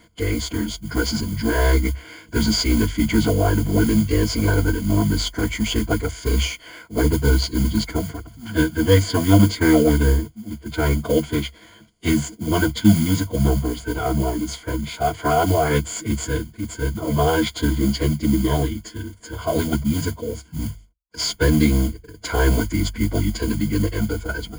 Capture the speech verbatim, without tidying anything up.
gangsters, dresses in drag. There's a scene that features a line of women dancing out of an enormous structure shaped like a fish. Where did those images come from? The, the very surreal material where the, with the giant goldfish is one of two musical numbers that Anwar and his friend shot for Anwar. It's it's a it's an homage to Vincente Minnelli, to, to Hollywood musicals. Spending time with these people, you tend to begin to empathize with